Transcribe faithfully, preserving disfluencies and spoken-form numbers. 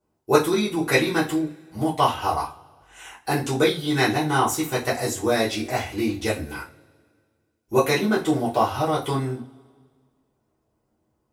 وتريد كلمة مطهرة أن تبين لنا صفة أزواج أهل الجنة. وكلمة مطهرة